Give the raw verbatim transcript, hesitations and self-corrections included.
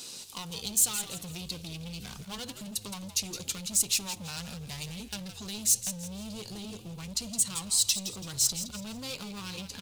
on the inside of the V W minivan. One of the prints belonged to a twenty-six-year-old man, O'Reilly, and the police immediately went to his house to arrest him. And when they arrived